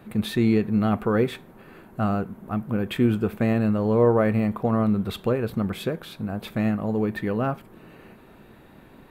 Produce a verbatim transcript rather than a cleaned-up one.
You can see it in operation. Uh, I'm going to choose the fan in the lower right hand corner on the display. That's number six, and that's fan all the way to your left.